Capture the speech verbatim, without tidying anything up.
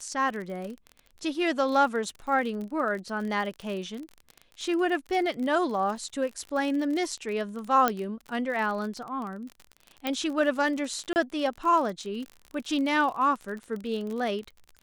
Saturday, to hear the lovers' parting words on that occasion, she would have been at no loss to explain the mystery of the volume under Alan's arm, and she would have understood the apology which he now offered for being late